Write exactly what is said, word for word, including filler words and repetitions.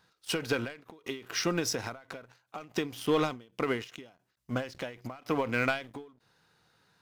Switzerland को एक शून्य से हराकर अंतिम सोलह में प्रवेश किया। मैच का एकमात्र व निर्णायक गोल